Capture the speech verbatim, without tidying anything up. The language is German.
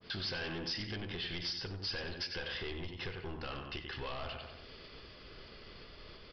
Zu seinen sieben Geschwistern zählt der Chemiker und Antiquar